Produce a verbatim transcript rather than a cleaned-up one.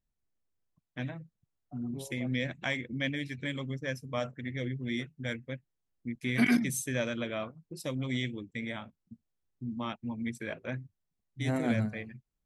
है ना। वो सेम है, आई मैंने भी जितने लोगों से ऐसे बात करी कभी हुई है घर पर कि किससे ज्यादा लगाव है, तो सब लोग ये बोलते हैं कि हाँ, माँ मम्मी से ज्यादा है। ये तो हाँ रहता ही हाँ। है।